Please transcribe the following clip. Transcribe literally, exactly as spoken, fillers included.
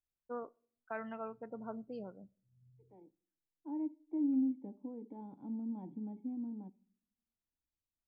তো কারো না কারোকে তো ভাঙতেই হবে। সেটাই। আর একটা জিনিস দেখো, এটা আমার মাঝে মাঝে আমার